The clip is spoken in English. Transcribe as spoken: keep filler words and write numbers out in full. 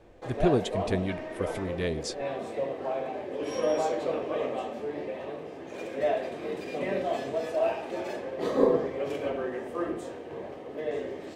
The pillage continued for three days.